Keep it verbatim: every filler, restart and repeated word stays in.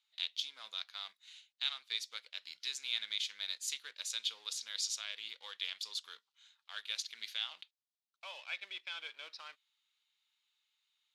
at gmail dot com, and on Facebook at the Disney Animation Minute Secret Essential Listener Society or Damsels Group. Our guest can be found? Oh, I can be found at No Time